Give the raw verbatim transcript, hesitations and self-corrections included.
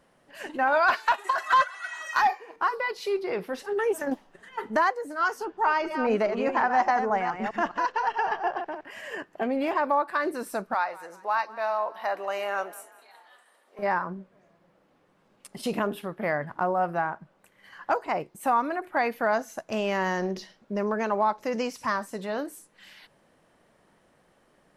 No, I, I bet you do. For some reason, that does not surprise yeah, me that you, you have a headlamp. I mean, you have all kinds of surprises. Black belt, headlamps. Yeah. She comes prepared. I love that. Okay, so I'm going to pray for us, and then we're going to walk through these passages.